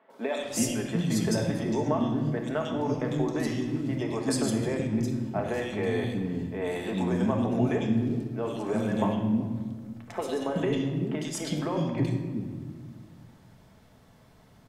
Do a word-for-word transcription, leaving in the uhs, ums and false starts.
L'article, je suis c'est la petite Goma, maintenant pour imposer une négociation directe avec euh, euh, le gouvernement congolais, notre gouvernement, il faut se demander qu'est-ce qui bloque